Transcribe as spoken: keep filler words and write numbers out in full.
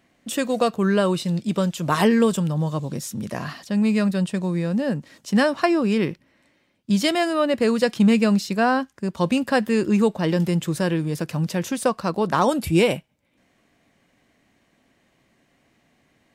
최고가 골라오신 이번 주 말로 좀 넘어가 보겠습니다. 정미경 전 최고위원은 지난 화요일 이재명 의원의 배우자 김혜경 씨가 그 법인카드 의혹 관련된 조사를 위해서 경찰 출석하고 나온 뒤에